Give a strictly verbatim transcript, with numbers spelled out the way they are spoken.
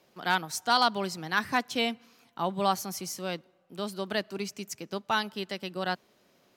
ráno vstala, boli sme na chate a obola som si svoje dosť dobré turistické topánky, také Gora